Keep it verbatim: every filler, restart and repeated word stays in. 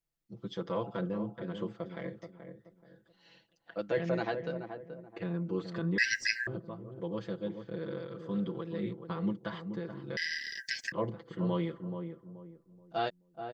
ما كنتش اتوقع ان انا ممكن اشوفها في حياتي. وداك فانا كانت حته. كانت بص، كان ليه صاحبي بابا شغال في فندق ولا ايه، معمول تحت الارض في الميه.